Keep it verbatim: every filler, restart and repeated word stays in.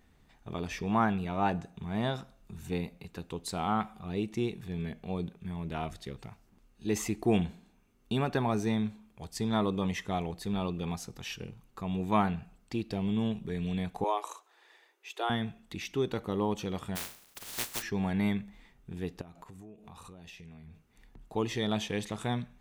אבל השומן ירד מהר, ואת התוצאה ראיתי ומאוד מאוד אהבתי אותה. לסיכום, אם אתם רזים, רוצים לעלות במשקל, רוצים לעלות במסת השריר, כמובן תתאמנו באימוני כוח. שתיים, תשתו את הקלוריות שלכם, תוסיפו שומנים ותעקבו אחרי השינויים. כל שאלה שיש לכם,